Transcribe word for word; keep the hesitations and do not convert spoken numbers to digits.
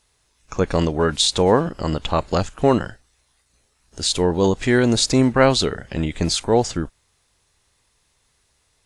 Click on the word Store on the top left corner. The store will appear in the Steam browser, and you can scroll through